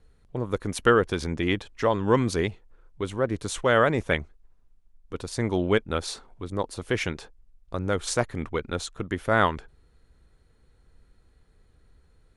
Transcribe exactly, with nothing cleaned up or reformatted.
One of the conspirators, indeed, John Rumsey, was ready to swear anything, but a single witness was not sufficient, and no second witness could be found.